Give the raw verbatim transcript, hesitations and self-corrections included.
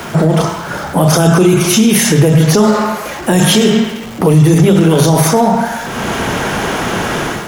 rencontre entre un collectif d'habitants inquiets pour le devenir de leurs enfants